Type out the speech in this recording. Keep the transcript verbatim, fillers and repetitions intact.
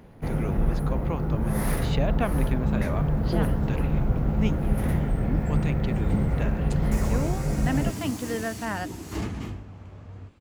Vi ska prata om ett kärt ämne kan vi säga, va? Ja. Återhämtning. Mm. Vad tänker du där? Jo, nej men då tänker vi väl så här att